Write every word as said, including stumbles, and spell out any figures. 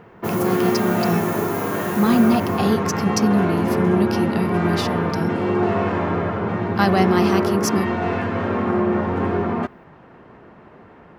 As I get older, my neck aches continually from looking over my shoulder. I wear my hacking smoke